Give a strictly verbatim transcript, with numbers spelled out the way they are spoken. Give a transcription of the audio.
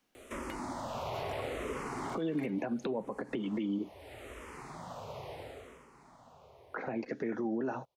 ก็ยังเห็นทำตัวปกติดีใครจะไปรู้แล้ว